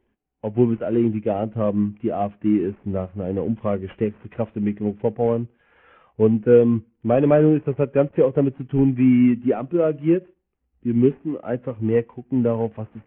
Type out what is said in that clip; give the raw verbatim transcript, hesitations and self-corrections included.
obwohl wir es alle irgendwie geahnt haben, die AfD ist nach einer Umfrage stärkste Kraft in Mecklenburg-Vorpommern. Und ähm, meine Meinung ist, das hat ganz viel auch damit zu tun, wie die Ampel agiert. Wir müssen einfach mehr gucken darauf, was ist